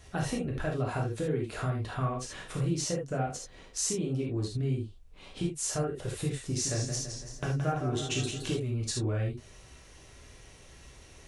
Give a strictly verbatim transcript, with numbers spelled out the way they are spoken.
I think the peddler had a very kind heart, for he said that, seeing it was me, he'd sell it for fifty cents, and that was just giving it away.